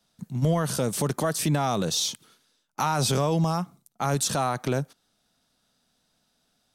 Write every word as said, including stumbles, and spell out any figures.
morgen voor de kwartfinales A S Roma uitschakelen.